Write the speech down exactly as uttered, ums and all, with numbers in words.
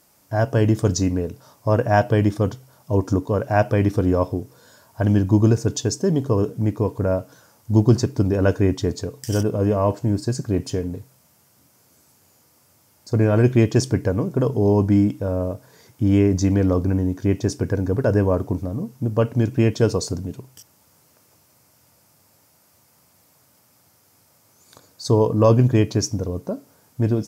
App ID for Gmail are app ID for outlook are app ID for Yahoo అని మీరు గూగుల్లో search చేస్తే మీకు మీకు అక్కడ గూగుల్ చెప్తుంది ఎలా క్రియేట్ చేయొచ్చు. మీరు అది అది ఆప్షన్ యూస్ చేసి క్రియేట్ చేయండి. సో నేను ఆల్రెడీ క్రియేట్ చేసి పెట్టాను. ఇక్కడ ఓబీ ఈఏ జీమెయిల్ లాగిన్ నేను క్రియేట్ చేసి పెట్టాను కాబట్టి అదే వాడుకుంటున్నాను. బట్ మీరు క్రియేట్ చేయాల్సి వస్తుంది మీరు. సో లాగిన్ క్రియేట్ చేసిన తర్వాత మీరు